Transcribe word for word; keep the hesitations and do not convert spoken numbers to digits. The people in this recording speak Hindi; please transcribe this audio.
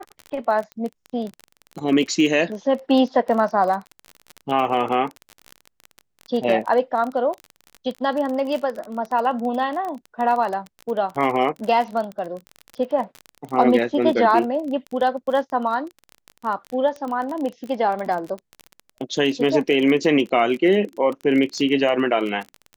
आपके पास मिक्सी? हाँ मिक्सी है। जिससे पीस सके मसाला। हाँ हाँ हाँ ठीक है, है। अब एक काम करो, जितना भी हमने ये मसाला भूना है ना खड़ा वाला पूरा, हाँ हाँ गैस बंद कर दो, ठीक है। हाँ, और मिक्सी के जार में ये पूरा का पूरा सामान, हाँ पूरा सामान ना मिक्सी के जार में डाल दो। अच्छा, इसमें से तेल में से निकाल के और फिर मिक्सी के जार में डालना है?